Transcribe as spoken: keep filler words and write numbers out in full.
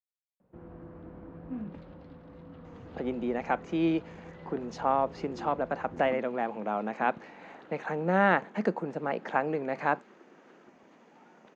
อืม ยินดีนะครับที่คุณชอบชื่นชอบและประทับใจในโรงแรมของเรานะครับในครั้งหน้าถ้าเกิดคุณจะมาอีกครั้งหนึ่งนะครับ